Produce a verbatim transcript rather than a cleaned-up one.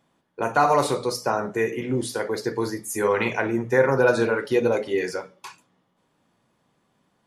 La tavola sottostante illustra queste posizioni all'interno della gerarchia della Chiesa.